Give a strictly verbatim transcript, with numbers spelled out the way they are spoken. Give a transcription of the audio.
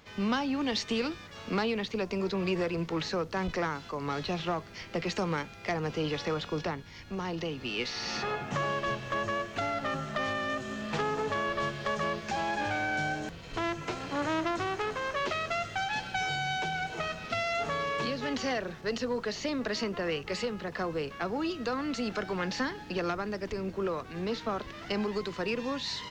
Mai un estil, mai un estil ha tingut un líder impulsor tan clar com el jazz rock d'aquest home que ara mateix esteu escoltant, Miles Davis. I és ben cert, ben segur que sempre senta bé, que sempre cau bé. Avui, doncs, i per començar, i en la banda que té un color més fort, hem volgut oferir-vos